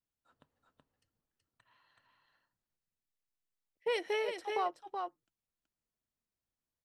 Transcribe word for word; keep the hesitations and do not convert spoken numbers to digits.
회, 회, 회, 초밥. 초밥.